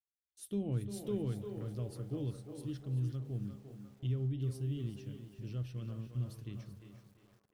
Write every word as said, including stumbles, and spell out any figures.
«Стой! Стой!» – раздался голос, слишком незнакомый, и я увидел Савельича, бежавшего нам навстречу.